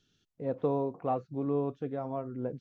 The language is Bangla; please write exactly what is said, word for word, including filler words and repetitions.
এত ক্লাসগুলো হচ্ছে কি আমার